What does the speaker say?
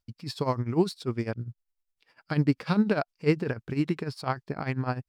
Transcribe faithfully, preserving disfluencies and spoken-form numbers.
die Sorgen loszuwerden. Ein bekannter älterer Prediger sagte einmal: